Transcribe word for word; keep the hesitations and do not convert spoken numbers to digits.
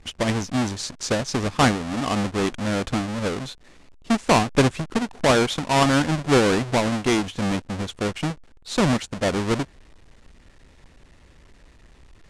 by his easy success as a highwayman on the great maritime roads, he thought that if he could acquire some honor and glory while engaged in making his fortune, so much the better would it